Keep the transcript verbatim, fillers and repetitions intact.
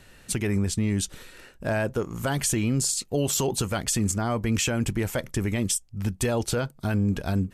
So getting this news uh, that vaccines, all sorts of vaccines now are being shown to be effective against the Delta and, and